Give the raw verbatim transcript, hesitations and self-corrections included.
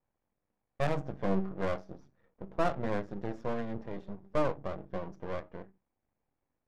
As the film progresses, the plot mirrors the disorientation felt by the film's director.